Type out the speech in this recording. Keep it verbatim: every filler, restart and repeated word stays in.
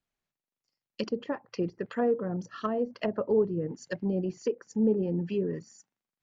It attracted the program's highest ever audience of nearly six million viewers.